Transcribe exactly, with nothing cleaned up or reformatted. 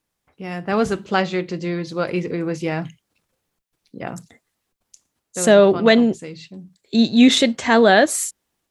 Yeah, that was a pleasure to do as well. It, it was, yeah. Yeah. That so when you should tell us